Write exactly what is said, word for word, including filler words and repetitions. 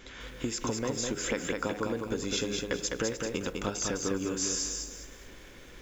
His comments reflect the government position expressed in the past several years.